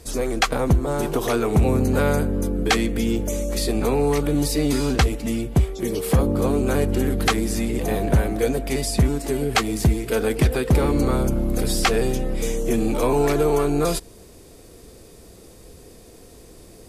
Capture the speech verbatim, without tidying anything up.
Nanging tama, dito ka lang muna, baby. Cause you know I've been missing you lately. We gon' fuck all night till you're crazy, and I'm gonna kiss you till you're hazy. Gotta get that kama, kasi you know I don't want no